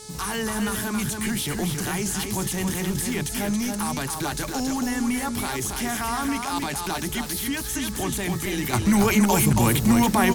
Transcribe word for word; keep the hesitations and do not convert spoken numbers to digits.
Alle Macher mit Küche um dreißig Prozent reduziert. Granitarbeitsplatte ohne Mehrpreis. Keramikarbeitsplatte gibt's vierzig Prozent billiger. Nur in Offenburg, nur bei